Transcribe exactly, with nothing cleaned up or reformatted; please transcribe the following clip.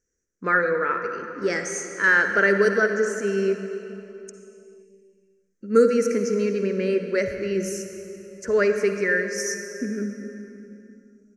Margot Robbie. Yes, uh, but I would love to see movies continue to be made with these toy figures. Mm-hmm.